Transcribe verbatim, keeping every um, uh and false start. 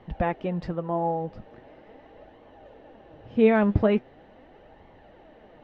back into the mold. Here I'm placing